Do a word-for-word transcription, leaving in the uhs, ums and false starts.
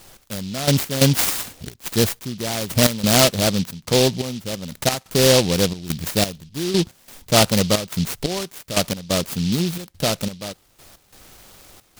and nonsense. It's just two guys hanging out, having some cold ones, having a cocktail, whatever we decide to do, talking about some sports, talking about some music, talking about